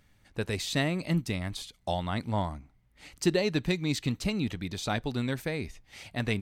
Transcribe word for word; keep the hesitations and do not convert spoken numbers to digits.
that they sang and danced all night long. Today, the Pygmies continue to be discipled in their faith, and they